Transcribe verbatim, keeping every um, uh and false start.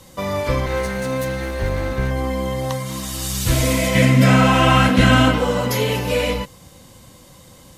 Indahnya bumi kita.